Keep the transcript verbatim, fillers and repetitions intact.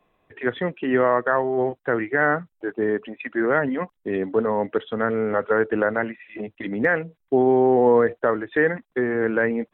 Investigación que llevaba a cabo esta brigada desde principio de año, eh, bueno, personal a través del análisis criminal, pudo establecer eh, la